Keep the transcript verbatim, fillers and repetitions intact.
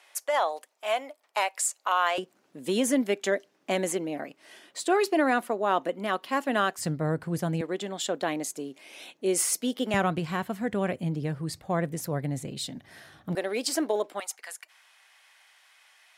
spelled N X I V as in Victor, M as in Mary. Story's been around for a while, but now Catherine Oxenberg, who was on the original show Dynasty, is speaking out on behalf of her daughter India, who's part of this organization. I'm going to read you some bullet points because